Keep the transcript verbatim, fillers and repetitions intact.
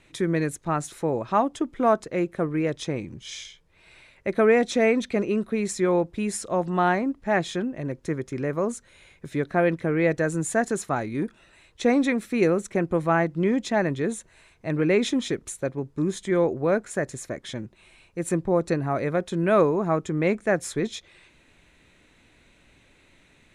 Two minutes past four. How to plot a career change. A career change can increase your peace of mind, passion, and activity levels. If your current career doesn't satisfy you, changing fields can provide new challenges and relationships that will boost your work satisfaction. It's important, however, to know how to make that switch